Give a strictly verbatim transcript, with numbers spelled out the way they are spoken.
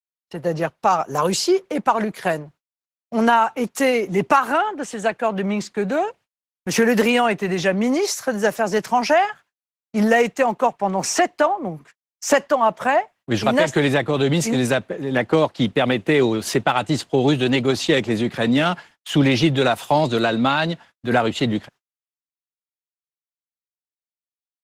c'est-à-dire par la Russie et par l'Ukraine. On a été les parrains de ces accords de Minsk deux. M. Le Drian était déjà ministre des Affaires étrangères. Il l'a été encore pendant sept ans, donc sept ans après. Oui, je rappelle que les accords de Minsk, c'est l'accord qui permettait aux séparatistes pro-russes de négocier avec les Ukrainiens sous l'égide de la France, de l'Allemagne, de la Russie et de l'Ukraine.